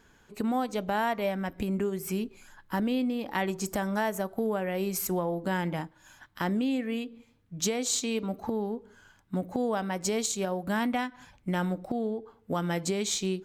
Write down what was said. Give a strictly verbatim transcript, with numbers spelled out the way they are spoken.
Wiki moja baada ya mapinduzi, Amin alijitangaza kuwa rais wa Uganda. Amiri jeshi mkuu, mkuu wa majeshi ya Uganda na mkuu wa majeshi